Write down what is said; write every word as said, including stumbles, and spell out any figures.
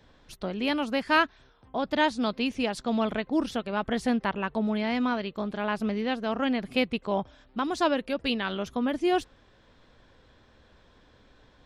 El Día nos deja otras noticias, como el recurso que va a presentar la Comunidad de Madrid contra las medidas de ahorro energético. Vamos a ver qué opinan los comercios.